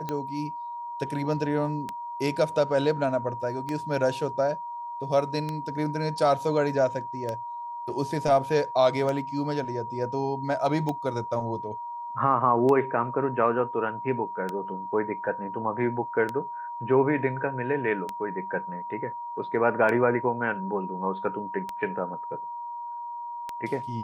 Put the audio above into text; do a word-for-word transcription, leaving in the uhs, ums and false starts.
जो कि तकरीबन तकरीबन एक हफ्ता पहले बनाना पड़ता है, क्योंकि उसमें रश होता है। तो हर दिन तकरीबन तकरीबन चार सौ गाड़ी जा सकती है, तो उस हिसाब से आगे वाली क्यू में चली जाती है। तो मैं अभी बुक कर देता हूँ वो। तो हाँ हाँ, वो एक काम करो, जाओ जाओ तुरंत ही बुक कर दो तुम, कोई दिक्कत नहीं, तुम अभी बुक कर दो, जो भी दिन का मिले ले लो, कोई दिक्कत नहीं, ठीक है। उसके बाद गाड़ी वाली को मैं बोल दूंगा, उसका तुम चिंता मत करो, ठीक है।